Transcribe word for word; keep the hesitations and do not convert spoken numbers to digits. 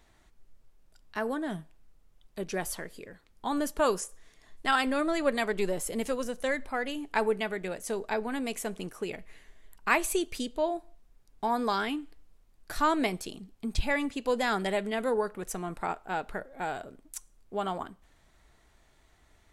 I want to address her here on this post. Now, I normally would never do this. And if it was a third party, I would never do it. So I want to make something clear. I see people online commenting and tearing people down that have never worked with someone pro, uh, per, uh, one-on-one.